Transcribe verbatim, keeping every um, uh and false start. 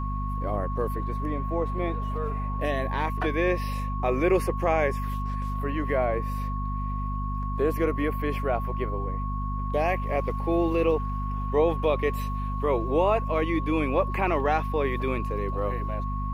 All right, perfect. Just reinforcement. Yes, sir. And after this, a little surprise for you guys. There's gonna be a fish raffle giveaway. Back at the cool little Grove Buckets. Bro, what are you doing? What kind of raffle are you doing today, bro? Okay, man.